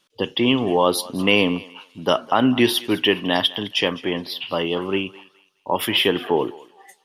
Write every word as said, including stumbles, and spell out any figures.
The team was named the undisputed national champions by every official poll.